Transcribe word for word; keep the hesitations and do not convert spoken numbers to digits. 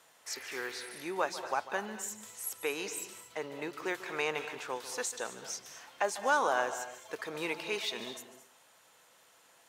secures U S weapons, space, and nuclear command and control systems, as well as the communications